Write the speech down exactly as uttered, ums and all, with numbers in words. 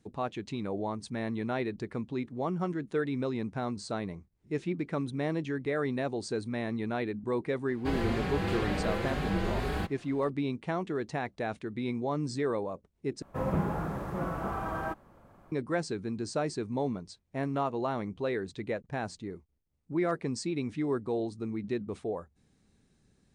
Pochettino wants Man United to complete one hundred thirty million pounds signing. If he becomes manager, Gary Neville says Man United broke every rule in the book during Southampton draw. If you are being counter-attacked after being one zero up, it's aggressive in decisive moments and not allowing players to get past you. We are conceding fewer goals than we did before.